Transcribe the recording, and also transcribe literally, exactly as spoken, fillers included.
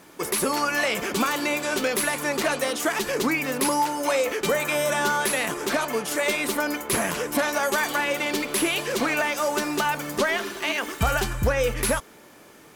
It's too late. My niggas been flexing cause that trap. We just move away, break it all down. Couple trades from the pound. Turns out right right in the king. We like Owen Bobby Brown. Damn, hold up, wait, no.